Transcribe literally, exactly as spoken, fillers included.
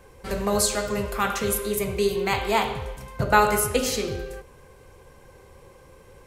The most struggling countries isn't being met yet about this issue.